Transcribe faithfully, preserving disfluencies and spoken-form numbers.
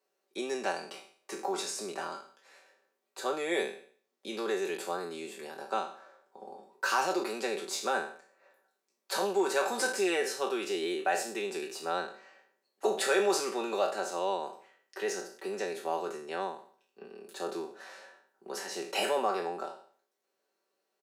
있는다는 게 듣고 오셨습니다. 저는 이 노래들을 좋아하는 이유 중에 하나가 어, 가사도 굉장히 좋지만 전부 제가 콘서트에서도 이제 말씀드린 적이 있지만 꼭 저의 모습을 보는 것 같아서 그래서 굉장히 좋아하거든요. 음, 저도 뭐 사실 대범하게 뭔가